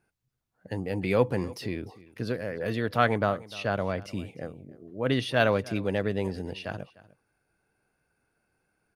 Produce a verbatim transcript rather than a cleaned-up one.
and, and be open to, because as you were talking about shadow I T, uh, what is shadow I T when everything's in the shadow?